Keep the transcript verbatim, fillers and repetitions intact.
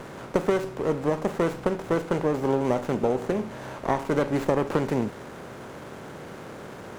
The first, uh, not the first print, the first print was the little nuts and bolts thing. After that we started printing